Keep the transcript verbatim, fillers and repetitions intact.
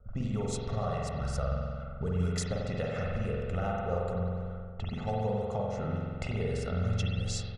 Be your surprise, my son, when you expected a happy and glad welcome, to behold on the contrary tears and wretchedness.